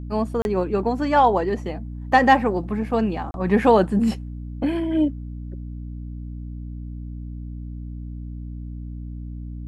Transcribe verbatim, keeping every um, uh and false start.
公司的有有公司要我就行，但但是我不是说你啊，我就说我自己。